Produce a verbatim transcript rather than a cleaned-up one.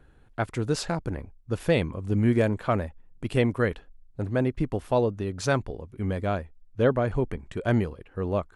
After this happening, the fame of the Mugen Kane became great, and many people followed the example of Umegaye, thereby hoping to emulate her luck.